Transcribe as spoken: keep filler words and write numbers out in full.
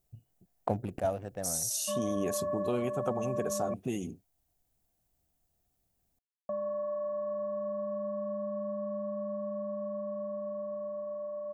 Complicado ese tema, ¿eh? Sí, ese punto de vista está muy interesante y